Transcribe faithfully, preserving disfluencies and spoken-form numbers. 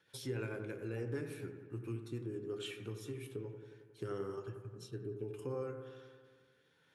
qui a la, la, l'A M F, l'autorité des, des marchés financiers, justement, qui a un référentiel de contrôle,